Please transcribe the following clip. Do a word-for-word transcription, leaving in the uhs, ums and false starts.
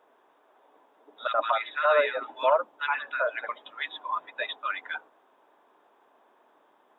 La façana i el port han estat reconstruïts com a fita històrica.